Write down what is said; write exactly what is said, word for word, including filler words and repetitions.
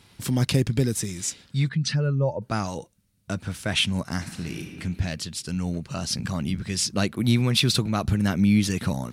for my capabilities. You can tell a lot about a professional athlete compared to just a normal person, can't you? Because like even when she was talking about putting that music on,